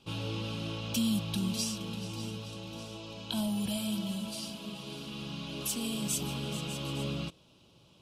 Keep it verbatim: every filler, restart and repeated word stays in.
Titus, Aurelius, Caesar.